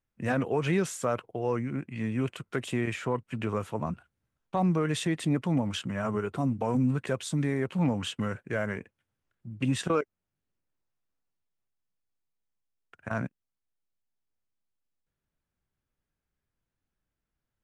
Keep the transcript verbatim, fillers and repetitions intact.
Yani o Reels'lar, o Yu- YouTube'daki short videolar falan tam böyle şey için yapılmamış mı ya? Böyle tam bağımlılık yapsın diye yapılmamış mı? Yani bilinçli olarak yani